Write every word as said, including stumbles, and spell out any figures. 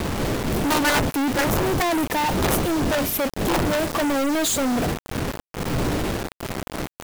La actividad metálica es imperceptible como una sombra.